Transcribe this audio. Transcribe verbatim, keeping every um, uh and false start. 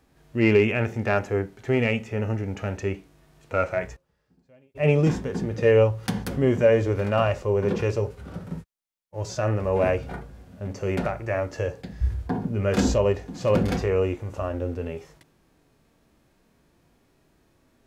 Really, anything down to between eighty and one hundred twenty is perfect. So any, any loose bits of material, remove those with a knife or with a chisel, or sand them away until you're back down to the most solid, solid material you can find underneath.